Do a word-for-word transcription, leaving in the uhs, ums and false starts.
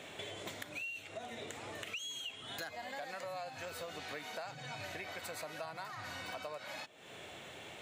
ಕನ್ನಡ ರಾಜ್ಯೋತ್ಸವದ ಪ್ರಯುಕ್ತ ಶ್ರೀಕೃಷ್ಣ ಸಂಧಾನ ಅಥವಾ